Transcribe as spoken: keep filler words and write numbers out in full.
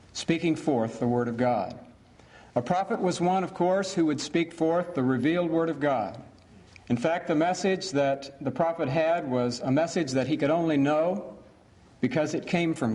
speaking forth the Word of God. A prophet was one, of course, who would speak forth the revealed Word of God. In fact, the message that the prophet had was a message that he could only know because it came from